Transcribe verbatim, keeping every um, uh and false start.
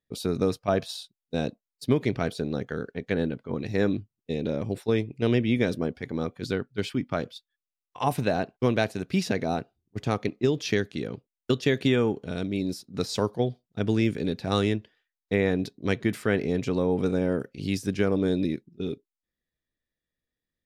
So those pipes, that smoking pipes, and like are going to end up going to him. And uh, hopefully, you know, maybe you guys might pick them up because they're they're sweet pipes. Off of that, going back to the piece I got, we're talking Il Cerchio. Il Cerchio uh, means the circle, I believe, in Italian. And my good friend Angelo over there, he's the gentleman, the, the